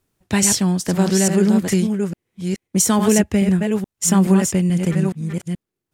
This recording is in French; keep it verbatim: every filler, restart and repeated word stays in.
patience, d'avoir de la volonté. Mais ça en vaut la peine. Ça en vaut la peine, Nathalie.